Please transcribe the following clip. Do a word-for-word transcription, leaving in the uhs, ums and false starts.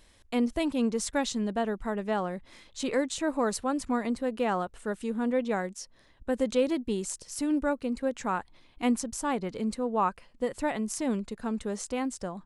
And thinking discretion the better part of valor, she urged her horse once more into a gallop for a few hundred yards, but the jaded beast soon broke into a trot and subsided into a walk that threatened soon to come to a standstill.